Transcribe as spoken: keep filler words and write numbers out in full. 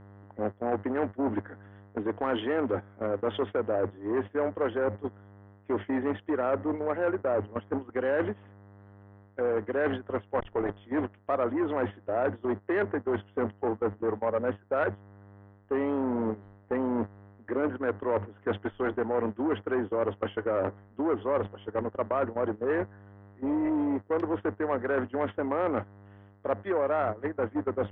com, com a opinião pública, quer dizer, com a agenda uh, da sociedade. Esse é um projeto que eu fiz inspirado numa realidade. Nós temos greves, é, greves de transporte coletivo, que paralisam as cidades. oitenta e dois por cento do povo brasileiro mora nas cidades. Tem, tem grandes metrópoles que as pessoas demoram duas, três horas para chegar, duas horas para chegar no trabalho, uma hora e meia. E quando você tem uma greve de uma semana, para piorar, além da vida das